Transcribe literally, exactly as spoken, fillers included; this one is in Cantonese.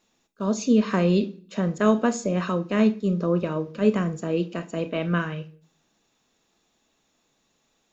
嗰次喺長洲北社後街見到有雞蛋仔格仔餅賣